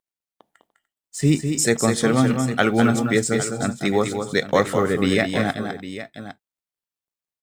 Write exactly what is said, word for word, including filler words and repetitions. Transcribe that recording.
Sí, se conservan algunas piezas antiguas de orfebrería en la